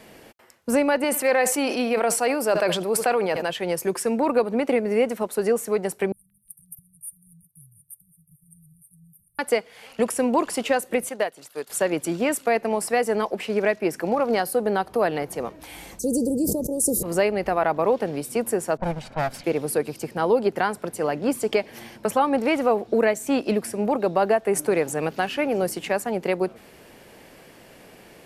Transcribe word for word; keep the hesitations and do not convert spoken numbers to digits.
Взаимодействие России и Евросоюза, а также двусторонние отношения с Люксембургом Дмитрий Медведев обсудил сегодня с премьером. Люксембург сейчас председательствует в Совете ЕС, поэтому связи на общеевропейском уровне особенно актуальная тема. Среди других вопросов – взаимный товарооборот, инвестиции, сотрудничество в сфере высоких технологий, транспорте, логистике. По словам Медведева, у России и Люксембурга богатая история взаимоотношений, но сейчас они требуют